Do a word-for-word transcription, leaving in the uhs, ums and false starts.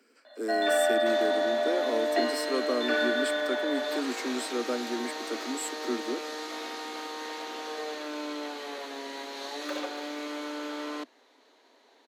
e, serilerinde altıncı sıradan girmiş bir takım ilk kez üçüncü sıradan girmiş bir takımı süpürdü.